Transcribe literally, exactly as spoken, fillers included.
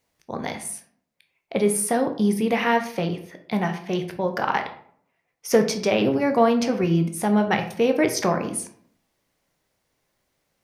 faithfulness. It is so easy to have faith in a faithful God. So today we are going to read some of my favorite stories.